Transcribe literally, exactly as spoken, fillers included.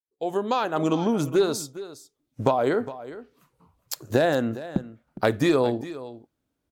over mine. I'm going to lose this buyer. Then I deal